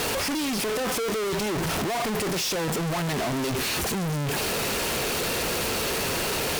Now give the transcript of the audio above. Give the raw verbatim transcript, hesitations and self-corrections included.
Please, without further ado, welcome to the show, the one and only